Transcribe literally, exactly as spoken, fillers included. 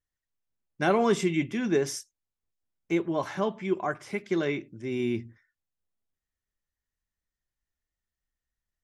Not only should you do this, it will help you articulate the